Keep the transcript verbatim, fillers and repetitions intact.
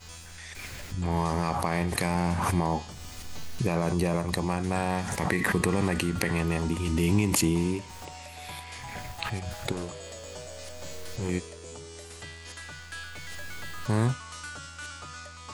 mau ngapain kah, mau jalan-jalan kemana. Tapi kebetulan lagi pengen yang dingin-dingin sih. Itu Hah?